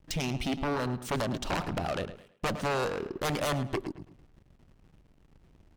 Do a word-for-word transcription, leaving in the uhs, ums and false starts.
entertain people and for them to talk about it. But the and and